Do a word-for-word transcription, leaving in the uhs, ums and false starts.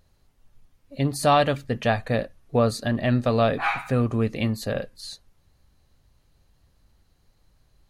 Inside of the jacket was an envelope filled with inserts.